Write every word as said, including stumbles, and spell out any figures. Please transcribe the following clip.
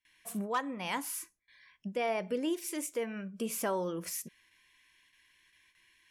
oneness, the belief system dissolves.